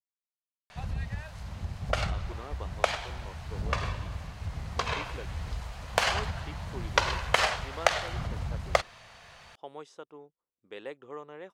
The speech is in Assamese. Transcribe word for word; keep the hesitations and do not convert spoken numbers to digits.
আপোনাৰ বাহনখন নষ্ট হোৱা দেখি দুখ লাগিছে। মই ঠিক কৰিবলৈ যিমান পাৰি চেষ্টা কৰিম। সমস্যাটো বেলেগ ধৰণেৰে